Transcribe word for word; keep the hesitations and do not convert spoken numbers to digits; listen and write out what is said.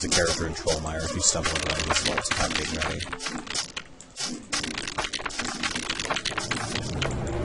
The character in Trollmeyer, if you stumble into one of these vaults without getting ready.